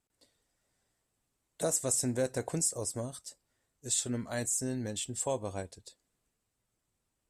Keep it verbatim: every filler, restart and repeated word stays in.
Das, was den Wert der Kunst ausmacht, ist schon im einzelnen Menschen vorbereitet.